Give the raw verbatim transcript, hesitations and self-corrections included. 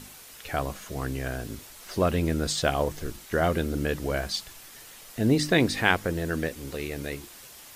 California and flooding in the south or drought in the Midwest. And these things happen intermittently, and they